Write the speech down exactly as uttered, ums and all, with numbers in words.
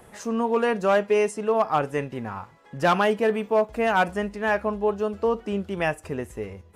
শূন্য গোলের জয় পেয়েছিল আর্জেন্টিনা। জামাইকার বিপক্ষে আর্জেন্টিনা এখন পর্যন্ত তিনটি ম্যাচ খেলেছে।